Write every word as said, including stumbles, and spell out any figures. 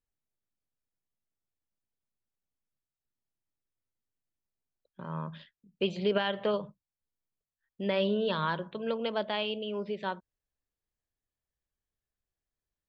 हाँ। पिछली बार तो नहीं यार, तुम लोग ने बताया ही नहीं उस हिसाब